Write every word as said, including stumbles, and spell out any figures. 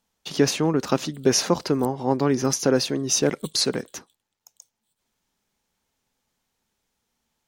Avec l'électrification, le trafic baisse fortement, rendant les installations initiales obsolètes.